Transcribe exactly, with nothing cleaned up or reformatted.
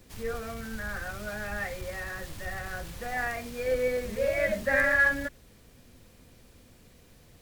Темная да, да, не видно.